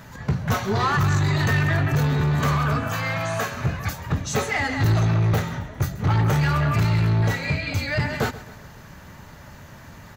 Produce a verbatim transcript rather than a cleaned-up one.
She said, look, what's your name, baby?